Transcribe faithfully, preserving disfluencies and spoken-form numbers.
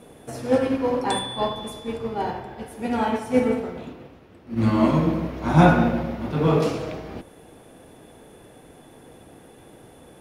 It's really cool. I've got this pretty cool app. It's been a lifesaver for me. No, I haven't. What about you?